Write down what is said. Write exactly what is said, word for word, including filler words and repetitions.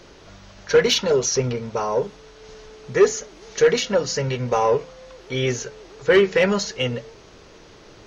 Traditional singing bowl. This traditional singing bowl is very famous in